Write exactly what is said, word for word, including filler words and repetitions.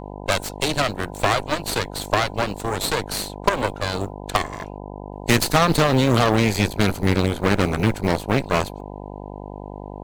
That's eight hundred, five one six, five one four six, promo code TOM. It's Tom telling you how easy it's been for me to lose weight on the Nutrimos weight loss